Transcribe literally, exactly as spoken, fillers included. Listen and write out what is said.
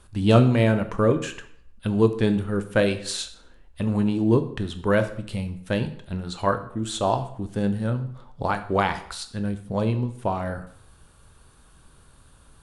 The young man approached and looked into her face, and when he looked, his breath became faint, and his heart grew soft within him like wax in a flame of fire.